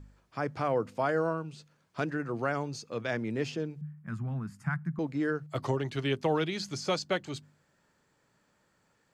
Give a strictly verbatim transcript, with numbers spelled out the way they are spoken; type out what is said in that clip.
high-powered firearms, hundreds of rounds of ammunition, as well as tactical gear. According to the authorities, the suspect was